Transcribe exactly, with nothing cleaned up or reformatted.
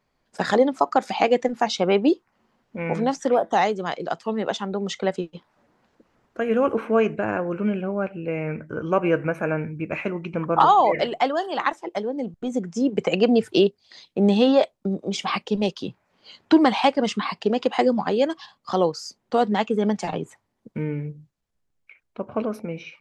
فخلينا نفكر في حاجه تنفع شبابي وفي امم نفس الوقت عادي مع الاطفال ما يبقاش عندهم مشكله فيها. طيب اللي هو الاوف وايت بقى، واللون اللي هو ال- الابيض مثلا بيبقى حلو جدا برضو في اه اللعب. الالوان اللي عارفه الالوان البيزك دي بتعجبني في ايه؟ ان هي م- مش محكماكي. طول ما الحاجه مش محكماكي بحاجه معينه خلاص تقعد معاكي زي ما انت عايزه. امم طب خلاص ماشي.